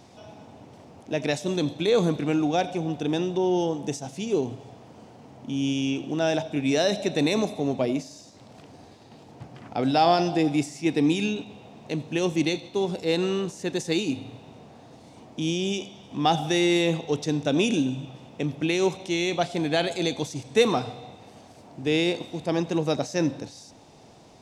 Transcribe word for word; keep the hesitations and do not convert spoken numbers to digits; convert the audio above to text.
la creación de empleos, en primer lugar, que es un tremendo desafío y una de las prioridades que tenemos como país. Hablaban de diecisiete mil empleos directos en C T C I y más de ochenta mil empleos que va a generar el ecosistema de justamente los data centers.